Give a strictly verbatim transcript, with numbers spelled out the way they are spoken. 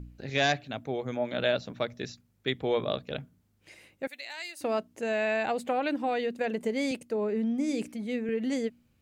räkna på hur många det är som faktiskt blir påverkade. Ja, för det är ju så att eh, Australien har ju ett väldigt rikt och unikt djurliv.